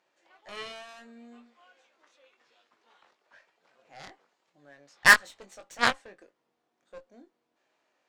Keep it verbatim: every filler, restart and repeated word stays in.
Ähm. Hä? Moment. Ach, ich bin zur Tafel geritten.